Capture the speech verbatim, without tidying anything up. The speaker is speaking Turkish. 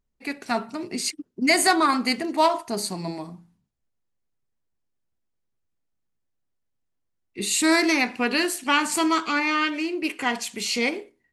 Peki tatlım. işim ne zaman dedim, bu hafta sonu mu? Şöyle yaparız. Ben sana ayarlayayım birkaç bir şey.